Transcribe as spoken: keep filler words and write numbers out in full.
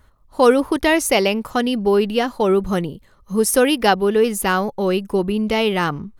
সৰু সূতাৰ চেলেঙখনি বৈ দিয়া সৰু ভনী হুঁচৰি গাবলৈ যাওঁ ঐ গোবিন্দাই ৰাম